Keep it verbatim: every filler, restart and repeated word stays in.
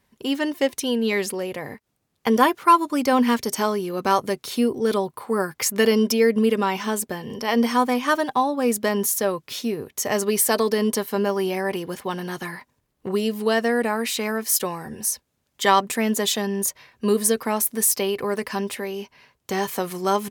even fifteen years later. And I probably don't have to tell you about the cute little quirks that endeared me to my husband and how they haven't always been so cute as we settled into familiarity with one another. We've weathered our share of storms. Job transitions, moves across the state or the country, death of loved